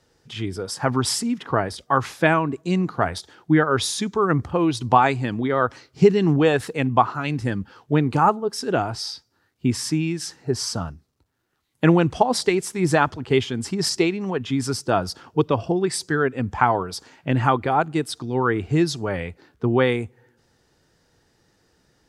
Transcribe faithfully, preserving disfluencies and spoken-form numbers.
Jesus, have received Christ, are found in Christ. We are superimposed by him. We are hidden with and behind him. When God looks at us, he sees his Son. And when Paul states these applications, he is stating what Jesus does, what the Holy Spirit empowers, and how God gets glory his way, the way